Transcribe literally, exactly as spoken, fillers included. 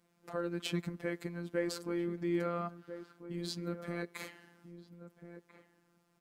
part of the chicken picking is basically the uh, using the pick. Using the pick.